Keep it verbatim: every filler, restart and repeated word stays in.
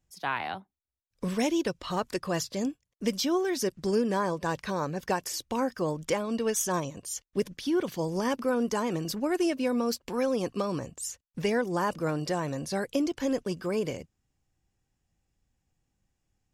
style. Ready to pop the question? The jewelers at Blue Nile dot com have got sparkle down to a science with beautiful lab-grown diamonds worthy of your most brilliant moments. Their lab-grown diamonds are independently graded.